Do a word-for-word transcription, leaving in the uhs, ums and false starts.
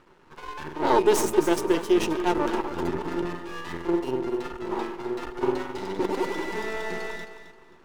Oh, this is the best vacation ever.